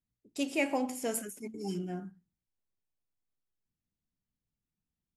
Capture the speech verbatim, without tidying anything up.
O que que aconteceu essa semana?